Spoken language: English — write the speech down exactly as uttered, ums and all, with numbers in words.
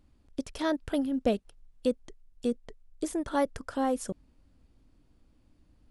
It can't bring him back. It, it isn't right to cry so.